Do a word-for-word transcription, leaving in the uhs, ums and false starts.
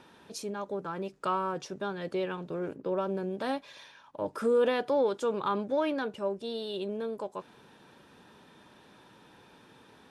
지나고 나니까 주변 애들이랑 놀, 놀았는데, 어, 그래도 좀 안 보이는 벽이 있는 것 같고,